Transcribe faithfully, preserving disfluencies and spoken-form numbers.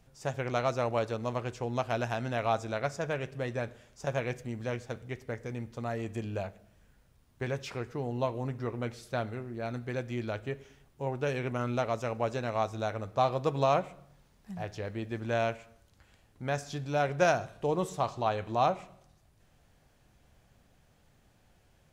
səfirlər Azərbaycandan və heç onlar hələ həmin ərazilərə səfər etməkdən, səfər etməyiblər, səfər getməkdən imtina edirlər. Belə çıxır ki, onlar onu görmək istəmir. Yəni, belə deyirlər ki, orada ermənilər Azərbaycan ərazilərini dağıdıblar, əcəb ediblər. Məscidlərdə donuz saxlayıblar.